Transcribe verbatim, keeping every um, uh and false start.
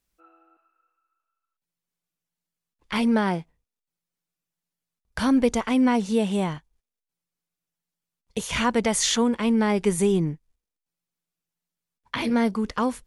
Einmal. Komm bitte einmal hierher. Ich habe das schon einmal gesehen. Einmal gut auf,